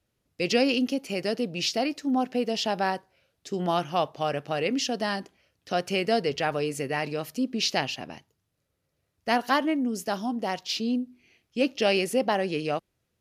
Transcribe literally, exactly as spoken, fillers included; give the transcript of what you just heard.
به جای اینکه تعداد بیشتری تومار پیدا شود، تومارها پاره پاره می شدند تا تعداد جوایز دریافتی بیشتر شود. در قرن نوزدهم در چین یک جایزه برای یافت